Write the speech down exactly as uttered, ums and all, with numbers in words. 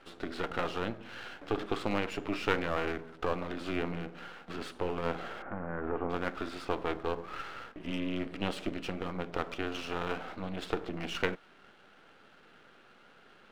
z tych zakażeń. To tylko są moje przypuszczenia, jak to analizujemy w zespole zarządzania kryzysowego i wnioski wyciągamy takie, że no niestety mieszkańcy